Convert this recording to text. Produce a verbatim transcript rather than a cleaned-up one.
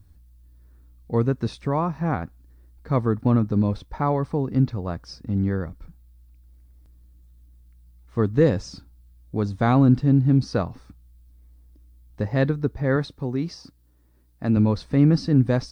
or that the straw hat covered one of the most powerful intellects in Europe. For this was Valentin himself, the head of the Paris police and the most famous investigator